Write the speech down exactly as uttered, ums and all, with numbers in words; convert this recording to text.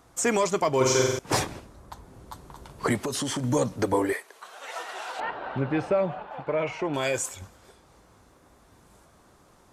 И можно побольше. Хрипотцу судьба добавляет. Написал? Прошу, маэстро.